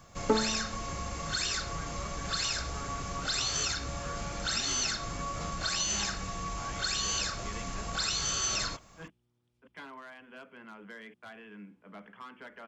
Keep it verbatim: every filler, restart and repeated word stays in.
That's kind of where I ended up, and I was very excited and about the contract I was